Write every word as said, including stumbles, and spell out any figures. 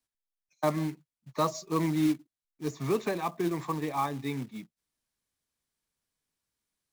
ähm, dass irgendwie es virtuelle Abbildung von realen Dingen gibt.